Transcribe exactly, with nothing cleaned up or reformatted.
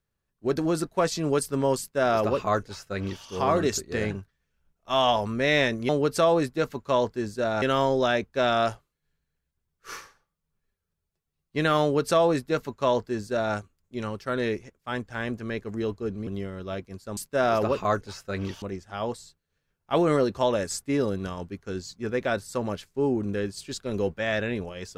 What was the question? What's the most uh, what's the what, hardest thing you've stolen? Hardest it, yeah. thing. Oh man, you know what's always difficult is uh, you know like uh, you know what's always difficult is uh, you know trying to find time to make a real good meal when you're like in some. Uh, what's the what, hardest thing you've somebody's house? I wouldn't really call that stealing though, because you know they got so much food and it's just gonna go bad anyway. So.